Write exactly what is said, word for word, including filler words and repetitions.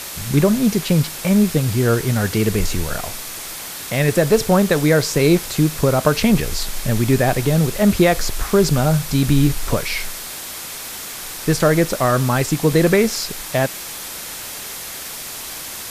We don't need to change anything here in our database U R L. And it's at this point that we are safe to put up our changes. And we do that again with npx prisma db push. This targets our MySQL database at